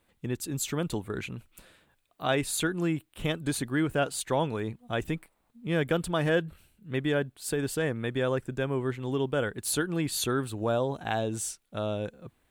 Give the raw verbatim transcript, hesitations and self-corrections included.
in its instrumental version. I certainly can't disagree with that strongly. I think, yeah, gun to my head, maybe I'd say the same. Maybe I like the demo version a little better. It certainly serves well as uh, a